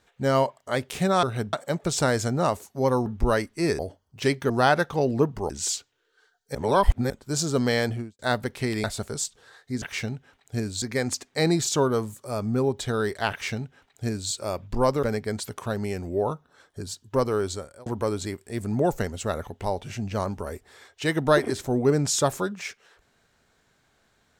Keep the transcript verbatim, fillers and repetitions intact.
Now, I cannot emphasize enough what a Bright is. Jake, a radical liberal is. This is a man who's advocating pacifist. He's action. He's against any sort of uh, military action. His uh, brother went against the Crimean War. His brother is, uh, elder brother is an even more famous radical politician, John Bright. Jacob Bright is for women's suffrage.